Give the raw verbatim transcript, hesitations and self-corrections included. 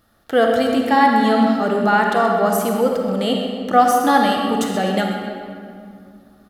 प्रकृतिका नियमहरूबाट वशीभूत हुने प्रश्न नै उठदैन।